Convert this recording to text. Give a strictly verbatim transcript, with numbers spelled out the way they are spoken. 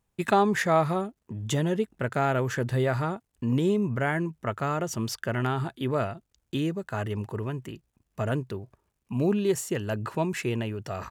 अधिकांशाः generic प्रकारौषधयः name brand प्रकारसंस्करणाः इव एव कार्यं कुर्वन्ति, परन्तु मूल्यस्य लघ्वंशेन युताः।